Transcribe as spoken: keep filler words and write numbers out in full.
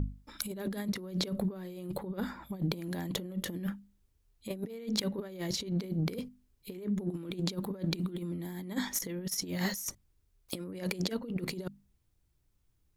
eraga nti wajja kubaayo enkuba wadde nga ntonotono. Embeera ejja kuba ya kiddedde era ebbugumu lijja kuba diguli munaana Celsius. Embuyaga ejja kuddukira